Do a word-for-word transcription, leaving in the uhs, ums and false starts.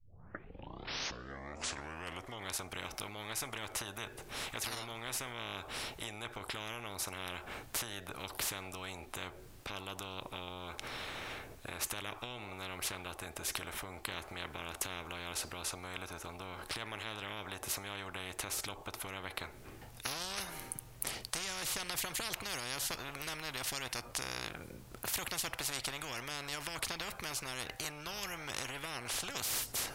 Så det var väldigt många som bröt, och många som bröt tidigt. Jag tror det var många som var inne på att klara någon sån här tid och sen då inte pallade att ställa om när de kände att det inte skulle funka, att mer bara tävla och göra så bra som möjligt, utan då klev man hellre av, lite som jag gjorde i testloppet förra veckan. Ja, det jag känner framförallt nu då, jag nämnde det förut att eh, fruktansvärt besviken igår, men jag vaknade upp med en sån här enorm revanschlust